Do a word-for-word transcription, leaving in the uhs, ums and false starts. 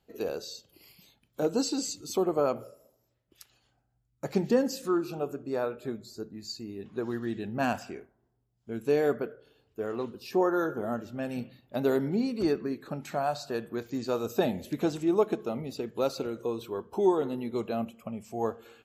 this. Uh, this is sort of a, a condensed version of the Beatitudes that you see, that we read in Matthew. They're there, but they're a little bit shorter, there aren't as many, and they're immediately contrasted with these other things. Because if you look at them, you say, blessed are those who are poor, and then you go down to twenty-four,